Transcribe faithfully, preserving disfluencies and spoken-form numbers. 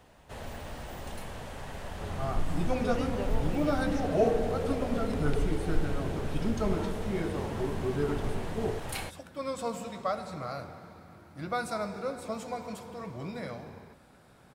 아, 이 동작은 누구나 해도 어, 똑같은 동작이 될 수 있어야 되는 어떤 기준점을 찾기 위해서 모델을 쳤었고, 속도는 선수들이 빠르지만 일반 사람들은 선수만큼 속도를 못 내요.